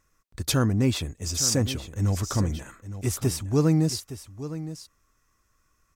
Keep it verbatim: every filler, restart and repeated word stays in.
Determination is essential in overcoming them. It's this willingness